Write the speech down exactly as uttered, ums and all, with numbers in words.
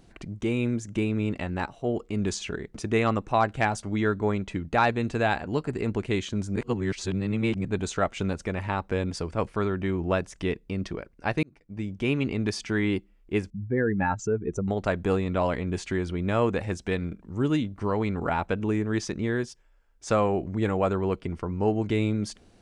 games, gaming, and that whole industry. Today on the podcast, we are going to dive into that and look at the implications and the, the disruption that's going to happen. So without further ado, let's get into it. I think the gaming industry is very massive. It's a multi-billion dollar industry, as we know, that has been really growing rapidly in recent years. So, you know, whether we're looking for mobile games,